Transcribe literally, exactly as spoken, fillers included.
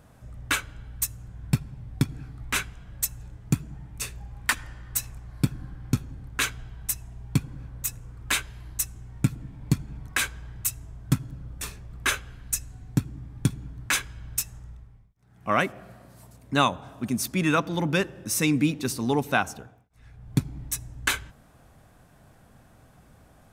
All right? Now, we can speed it up a little bit, the same beat, just a little faster.